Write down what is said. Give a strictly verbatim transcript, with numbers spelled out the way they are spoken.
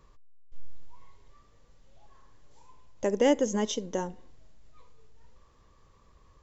тогда это значит да